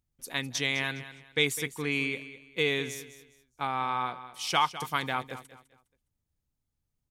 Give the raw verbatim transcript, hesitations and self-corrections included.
and Jan basically is uh, shocked to find out that